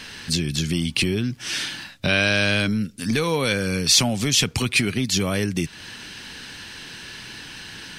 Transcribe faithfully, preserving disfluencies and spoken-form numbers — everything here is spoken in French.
du, du véhicule. Euh, là, euh, si on veut se procurer du A L D,